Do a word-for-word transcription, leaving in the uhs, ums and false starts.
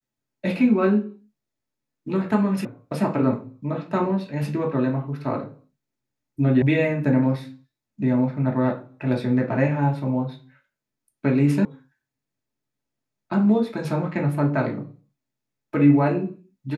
Es que igual no estamos en ese o sea, perdón, no estamos en ese tipo de problemas justo ahora. Nos llevamos bien, tenemos, digamos, una rela relación de pareja, somos felices. Ambos pensamos que nos falta algo, pero igual yo